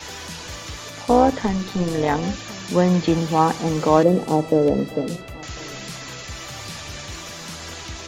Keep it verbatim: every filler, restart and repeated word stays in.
พ่อท่านKim Liang, Wen Jinhua, and Gordon Arthur Ransom.